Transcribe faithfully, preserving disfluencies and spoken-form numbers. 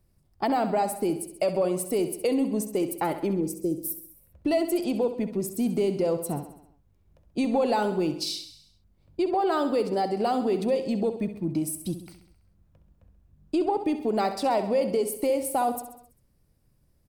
Anambra State, Ebonyi State, Enugu State, and Imo State. Plenty Igbo people still dey Delta. Igbo language. Igbo language na the language wey Igbo people dey speak. Igbo people na tribe wey dey stay south